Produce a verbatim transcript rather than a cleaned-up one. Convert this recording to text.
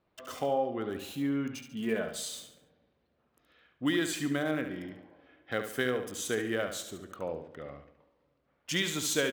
call with a huge yes. We as humanity have failed to say yes to the call of God. Jesus said,